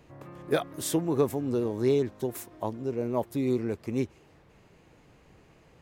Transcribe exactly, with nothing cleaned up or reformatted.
Ja, sommigen vonden dat heel tof, anderen natuurlijk niet.